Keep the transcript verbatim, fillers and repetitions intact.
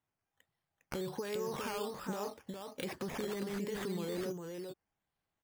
El juego How Not es posiblemente su modelo